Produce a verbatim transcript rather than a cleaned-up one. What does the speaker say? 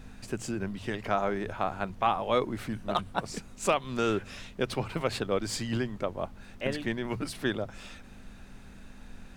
tiden, at Michael Carøe har han bare røv i filmen, og sammen med, jeg tror det var Charlotte Sieling, der var hans kvindelig modspiller.